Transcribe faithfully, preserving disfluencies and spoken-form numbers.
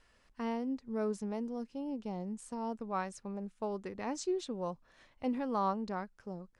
And Rosamond, looking again, saw the wise woman folded, as usual, in her long dark cloak,